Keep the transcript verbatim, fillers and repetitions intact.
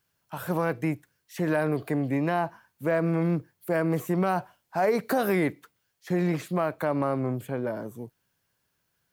החברתית שלנו כמדינה, והמשימה העיקרית שלשמה קמה הממשלה הזו.